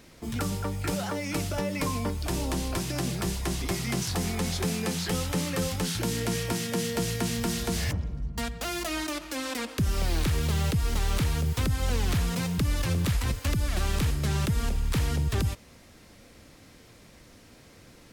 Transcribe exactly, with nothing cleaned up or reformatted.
可爱百灵无度的你，滴滴清纯的蒸馏水。